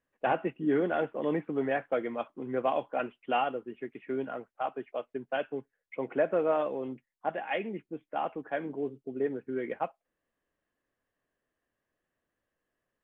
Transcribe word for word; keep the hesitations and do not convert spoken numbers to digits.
da hat sich die Höhenangst auch noch nicht so bemerkbar gemacht. Und mir war auch gar nicht klar, dass ich wirklich Höhenangst habe. Ich war zu dem Zeitpunkt schon Kletterer und hatte eigentlich bis dato kein großes Problem mit Höhe gehabt.